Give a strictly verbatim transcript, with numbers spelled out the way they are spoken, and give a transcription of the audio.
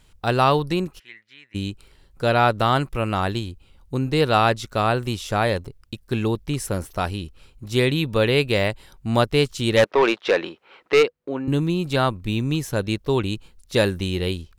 अलाउद्दीन खिलजी दी कराधान प्रणाली उं'दे राजकाल दी शायद इकलौती संस्था ही जेह्‌ड़ी बड़े गै मते चिरै तोड़ी चली ते उन्नमीं जां बीह्मीं सदी तोड़ी चलदी रेही।